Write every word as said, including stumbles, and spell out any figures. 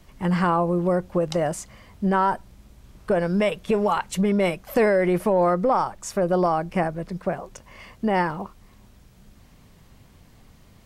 and how we work with this. Not going to make you watch me make thirty-four blocks for the log cabin quilt. Now,